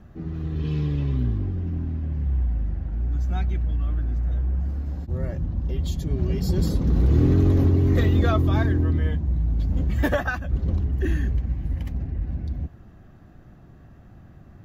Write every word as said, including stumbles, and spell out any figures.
Let's not get pulled over this time. We're at H two Oasis. Yeah, you got fired from here.